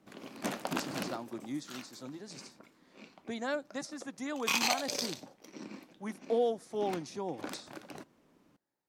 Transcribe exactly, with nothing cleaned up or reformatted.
This doesn't sound good news for Easter Sunday, does it? But you know, this is the deal with humanity. We've all fallen short.